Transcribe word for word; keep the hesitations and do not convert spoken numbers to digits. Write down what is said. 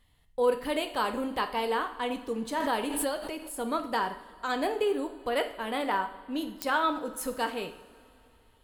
ओरखडे काढून टाकायला आणि तुमच्या गाडीचं ते चमकदार, आनंदी रूप परत आणायला मी जाम उत्सुक आहे.